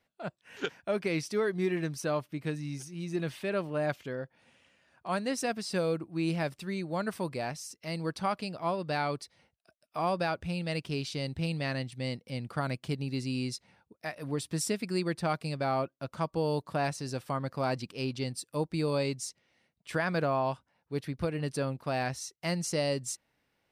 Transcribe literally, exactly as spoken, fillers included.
Okay, Stuart muted himself because he's he's in a fit of laughter. On this episode, we have three wonderful guests, and we're talking all about all about pain medication, pain management, and chronic kidney disease. We're specifically we're talking about a couple classes of pharmacologic agents: opioids, tramadol, which we put in its own class, N SAIDs,